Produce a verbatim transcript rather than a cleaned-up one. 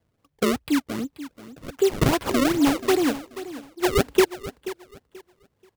ایک کے ساتھ کے ساتھ نہیں کریں